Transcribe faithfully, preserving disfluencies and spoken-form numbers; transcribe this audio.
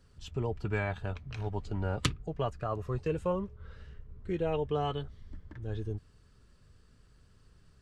spullen op te bergen. Bijvoorbeeld een uh, oplaadkabel voor je telefoon. Kun je daarop laden. Daar zit een